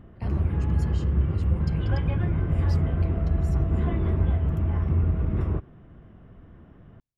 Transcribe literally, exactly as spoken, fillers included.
At-large position is rotated in small counties.